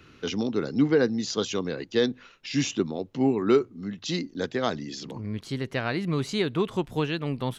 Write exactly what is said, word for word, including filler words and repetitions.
de la nouvelle administration américaine, justement pour le multilatéralisme. Multilatéralisme, mais aussi d'autres projets donc, dans ce